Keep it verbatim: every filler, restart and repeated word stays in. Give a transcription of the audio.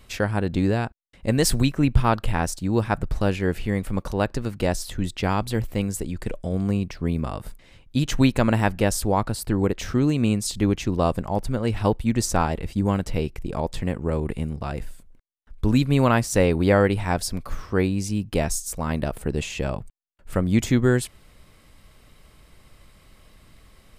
sure how to do that? In this weekly podcast, you will have the pleasure of hearing from a collective of guests whose jobs are things that you could only dream of. Each week, I'm going to have guests walk us through what it truly means to do what you love and ultimately help you decide if you want to take the alternate road in life. Believe me when I say we already have some crazy guests lined up for this show. From YouTubers,